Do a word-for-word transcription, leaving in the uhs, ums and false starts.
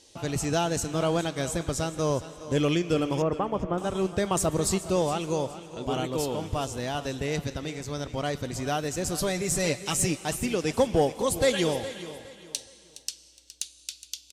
Felicidades, enhorabuena que estén pasando de lo lindo, de lo mejor. Vamos a mandarle un tema sabrosito, algo, algo para rico. Los compas de A del D F también que suenan por ahí. Felicidades, eso suena y dice así, a estilo de combo costeño.